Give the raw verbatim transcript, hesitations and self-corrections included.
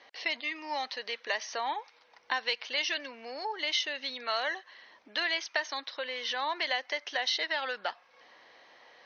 Fais du mou en te déplaçant, avec les genoux mous, les chevilles molles, de l'espace entre les jambes et la tête lâchée vers le bas.